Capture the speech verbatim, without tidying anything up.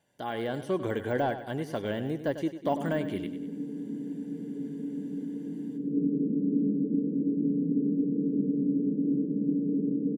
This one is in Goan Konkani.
ताळयांचो घडघडाट आनी सगळ्यांनी ताची तोखणाय केली.